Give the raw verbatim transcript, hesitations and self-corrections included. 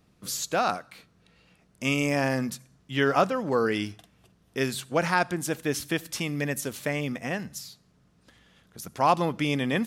stuck. And your other worry is what happens if this fifteen minutes of fame ends? Because the problem with being an